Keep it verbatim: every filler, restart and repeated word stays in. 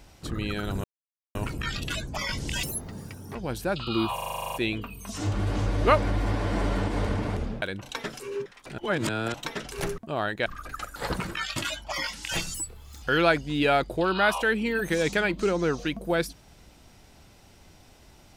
to me. I don't know. What was that blue thing? Oh! Got it. Uh, why not? Alright, got it. Are you like the uh, quartermaster here? Can, can I put on a request?